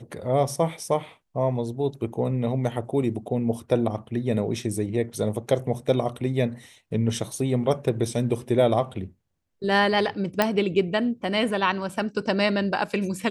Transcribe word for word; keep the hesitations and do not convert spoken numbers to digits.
اه صح صح، اه مزبوط، بيكون هم حكوا لي بيكون مختل عقليا او اشي زي هيك، بس انا فكرت مختل عقليا انه شخصية مرتب بس عنده اختلال عقلي. لا لا لا، متبهدل جدا، تنازل عن وسامته تماما بقى في المسلسل.